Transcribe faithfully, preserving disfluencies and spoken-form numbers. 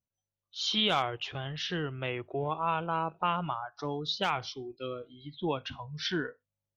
希尔泉是美国阿拉巴马州下属的一座城市。